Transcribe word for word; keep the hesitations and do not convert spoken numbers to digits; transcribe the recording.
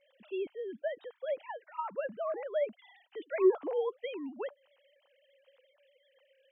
pieces that just like has cobwebs on it, like just bring the whole thing with